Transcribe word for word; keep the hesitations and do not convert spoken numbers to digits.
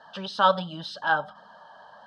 saw the use of